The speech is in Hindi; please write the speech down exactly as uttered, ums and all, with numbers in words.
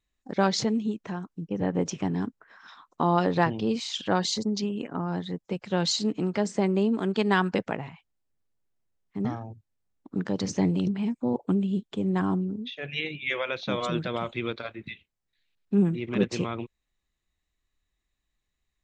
रोशन ही था उनके दादाजी का नाम। और हम्म। राकेश रोशन जी और ऋतिक रोशन, इनका सरनेम उनके नाम पे पड़ा है है ना। हाँ। उनका जो सरनेम है वो उन्हीं के नाम चलिए, ये वाला को सवाल जोड़ तब के। आप ही बता दीजिए। हम्म ये मेरे पूछिए। दिमाग में